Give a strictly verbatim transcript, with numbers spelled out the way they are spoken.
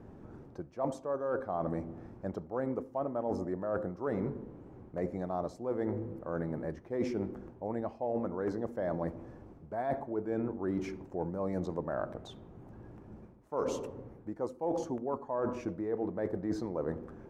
to jumpstart our economy and to bring the fundamentals of the American dream, making an honest living, earning an education, owning a home, and raising a family, back within reach for millions of Americans. First, because folks who work hard should be able to make a decent living,